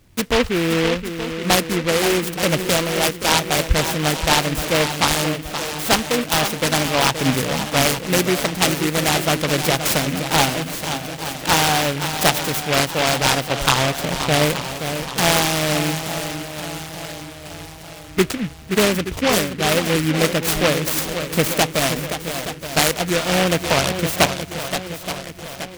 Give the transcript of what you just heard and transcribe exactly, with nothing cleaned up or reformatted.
People who might be raised in a family like that, by a person like that, and still find something else that they're going to go off and do, right? Maybe sometimes even as like a rejection of, of justice work or radical politics, right? And there's a point, right, where you make a choice to step in, right, of your own accord, to step in.